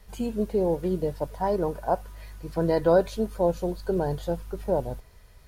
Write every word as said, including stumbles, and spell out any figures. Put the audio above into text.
Tiefentheorie der Verteilung ab, die von der Deutschen Forschungsgemeinschaft gefördert